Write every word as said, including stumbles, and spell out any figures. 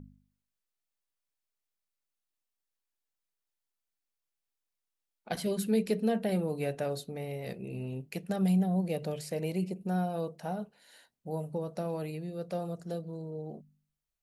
अच्छा, उसमें कितना टाइम हो गया था? उसमें हम्म, कितना महीना हो गया था और सैलरी कितना था? वो हमको बताओ, और ये भी बताओ मतलब वो